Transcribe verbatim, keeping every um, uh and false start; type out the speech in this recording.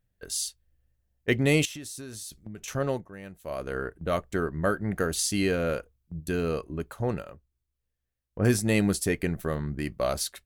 Ignatius's maternal grandfather, Doctor Martin Garcia de Licona, well, his name was taken from the Basque